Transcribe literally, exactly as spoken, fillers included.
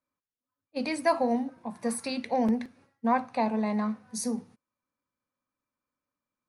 It is the home of the state-owned North Carolina Zoo.